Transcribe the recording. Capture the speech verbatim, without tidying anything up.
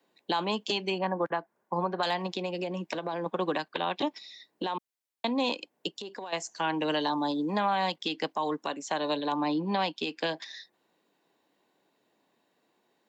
ළමයෙක් ඒ දේ ගැන ගොඩක් කොහොමද බලන්නේ කියන එක ගැන හිතලා බලනකොට ගොඩක් වෙලාවට ළමයන්නේ එක එක වයස් කාණ්ඩවල ළමයි ඉන්නවා, එක එක පෞල් පරිසරවල ළමයි ඉන්නවා, එක එක